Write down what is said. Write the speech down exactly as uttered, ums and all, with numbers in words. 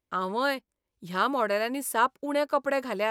आंवंय! ह्या मॉडेलांनी साप उणे कपडे घाल्यात.